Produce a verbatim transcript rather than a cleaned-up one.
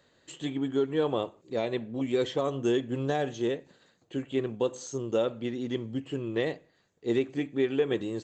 üstü gibi görünüyor ama yani bu yaşandığı günlerce Türkiye'nin batısında bir ilin bütününe elektrik verilemedi.